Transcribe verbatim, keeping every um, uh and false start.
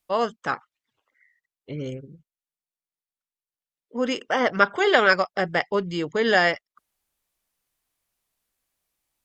volta. eh, Uri- eh, ma quella è una cosa, beh, oddio, quella è,